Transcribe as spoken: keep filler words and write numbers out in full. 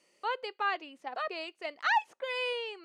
birthday parties have cakes and ice cream.